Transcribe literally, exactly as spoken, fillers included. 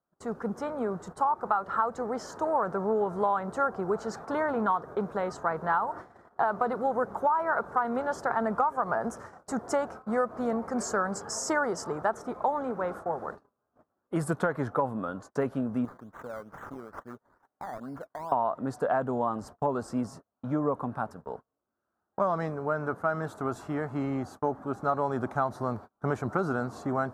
To continue to talk about how to restore the rule of law in Turkey, which is clearly not in place right now, uh, but it will require a prime minister and a government to take European concerns seriously. That's the only way forward. Is the Turkish government taking these concerns seriously, and are Mister Erdogan's policies Euro-compatible? Well, I mean, when the Prime Minister was here, he spoke with not only the Council and Commission presidents, he went